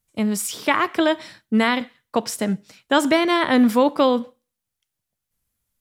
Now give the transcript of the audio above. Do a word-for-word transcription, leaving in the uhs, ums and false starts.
En we schakelen naar kopstem. Dat is bijna een vocal